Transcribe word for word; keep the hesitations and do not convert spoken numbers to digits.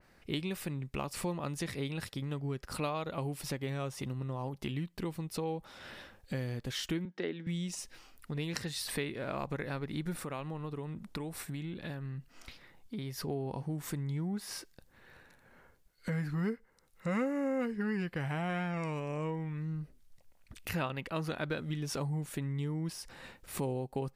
Irgendwie finde ich die Plattform an sich eigentlich ging noch gut. Klar, ein Haufen sagen, ja, es sind nur noch alte Leute drauf und so. Äh, das stimmt teilweise. Und eigentlich ist es fe- aber, aber ich bin vor allem auch noch drauf, weil ähm, ich so ein Haufen News äh, keine Ahnung, also eben, weil es ein Haufen News von Gott